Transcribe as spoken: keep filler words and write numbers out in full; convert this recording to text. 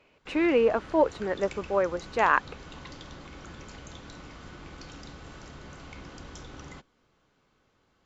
Truly a fortunate little boy was Jack.